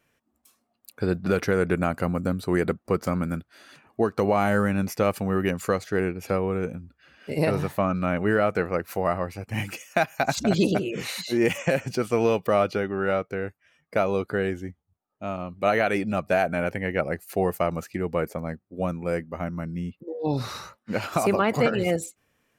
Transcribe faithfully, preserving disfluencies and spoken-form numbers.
because the trailer did not come with them, so we had to put some and then work the wire in and stuff, and we were getting frustrated as hell with it, and yeah. It was a fun night. We were out there for like four hours, I think. Yeah, just a little project. We were out there, got a little crazy, um, but I got eaten up that night. I think I got like four or five mosquito bites on like one leg behind my knee. See, my thing is,